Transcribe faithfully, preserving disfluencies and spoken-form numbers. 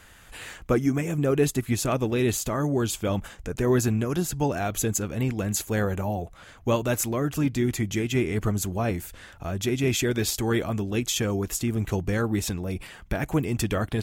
But you may have noticed if you saw the latest Star Wars film that there was a noticeable absence of any lens flare at all. Well, that's largely due to J J Abrams' wife. Uh, J J shared this story on The Late Show with Stephen Colbert recently. Back when Into Darkness